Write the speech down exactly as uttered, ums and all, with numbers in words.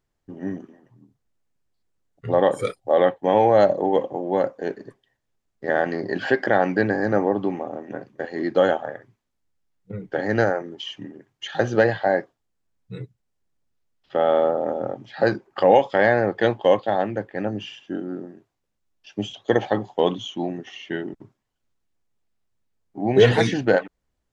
م- على ف... رأيك على رأيك ما هو هو هو يعني الفكرة عندنا هنا برضو ما, ما ما هي ضايعة يعني. انت هنا مش مش حاسس بأي حاجة. فمش حاسس كواقع، يعني أنا بتكلم كواقع عندك هنا مش مش مستقر في حاجة خالص، ومش ومش هي حاسس الم- بأمان.